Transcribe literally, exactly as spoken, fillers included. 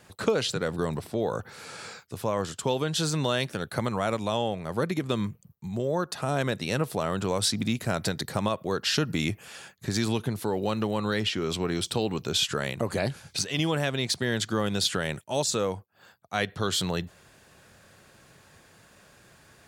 Kush that I've grown before. The flowers are twelve inches in length and are coming right along. I've read to give them more time at the end of flowering to allow C B D content to come up where it should be, because he's looking for a one-to-one ratio is what he was told with this strain. Okay. Does anyone have any experience growing this strain? Also, I'd personally...